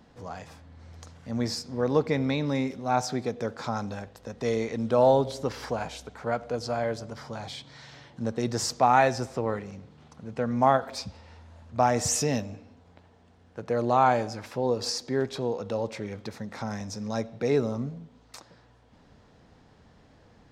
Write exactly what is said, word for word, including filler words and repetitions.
life. And we were looking mainly last week at their conduct, that they indulge the flesh, the corrupt desires of the flesh, and that they despise authority, that they're marked by sin, that their lives are full of spiritual adultery of different kinds. And like Balaam,